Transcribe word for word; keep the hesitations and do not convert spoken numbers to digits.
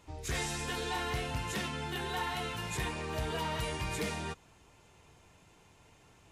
Trip the line, trip the line, trip the line, trip.